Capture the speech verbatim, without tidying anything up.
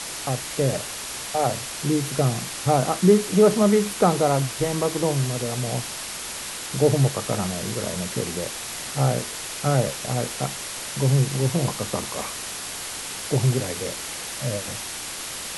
あって、はい、美術館、はい、あ、美広島美術館から原爆ドームまではもうごふんもかからないぐらいの距離で、はい、はい、はい、あ、ごふん、ごふんはかかるか、ごふんぐらいで、えー